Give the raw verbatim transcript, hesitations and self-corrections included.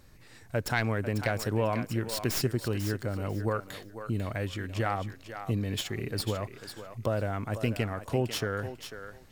a time where then God said, well, I'm, you're specifically, you're going to work, you know, as your job in ministry as well. But um, I think in our culture,